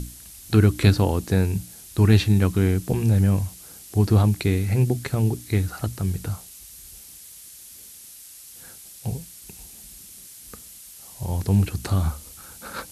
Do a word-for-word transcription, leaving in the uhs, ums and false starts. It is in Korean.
노력해서 얻은 노래 실력을 뽐내며 모두 함께 행복하게 살았답니다. 어, 어 너무 좋다.